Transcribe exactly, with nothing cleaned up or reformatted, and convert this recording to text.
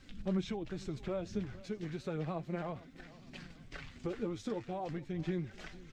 I'm a short distance person, it took me just over half an hour, but there was still a part of me thinking,